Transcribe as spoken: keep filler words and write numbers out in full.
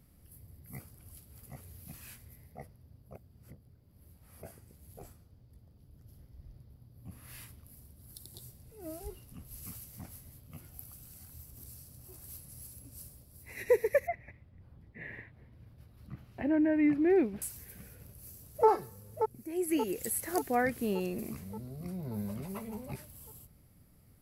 I don't know these moves. Daisy, stop barking.